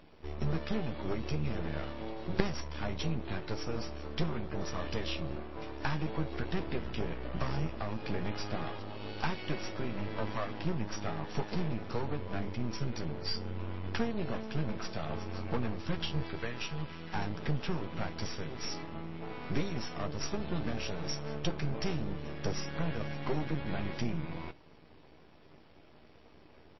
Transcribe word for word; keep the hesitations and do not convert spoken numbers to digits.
In the clinic waiting area, best hygiene practices during consultation, adequate protective care by our clinic staff, active screening of our clinic staff for any COVID nineteen symptoms, training of clinic staff on infection prevention and control practices. These are the simple measures to contain the spread of COVID nineteen.